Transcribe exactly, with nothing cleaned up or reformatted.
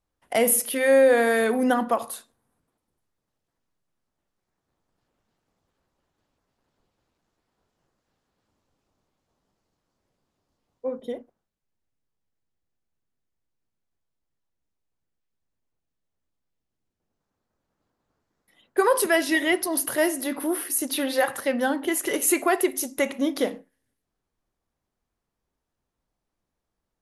Est-ce que... euh, ou n'importe. Ok. Comment tu vas gérer ton stress du coup, si tu le gères très bien? Qu'est-ce que... C'est quoi tes petites techniques?